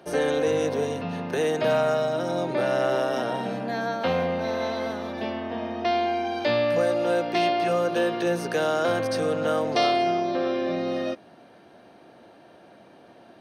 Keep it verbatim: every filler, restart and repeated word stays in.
This God to know my